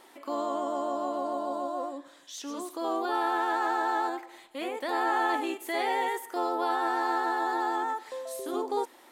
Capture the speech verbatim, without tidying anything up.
suzkoak eta hitzezkoak, zuku